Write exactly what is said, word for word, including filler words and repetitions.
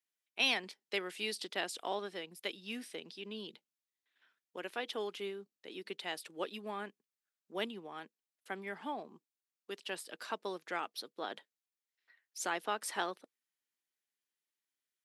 And they refuse to test all the things that you think you need. What if I told you that you could test what you want, when you want, from your home with just a couple of drops of blood? Cyphox Health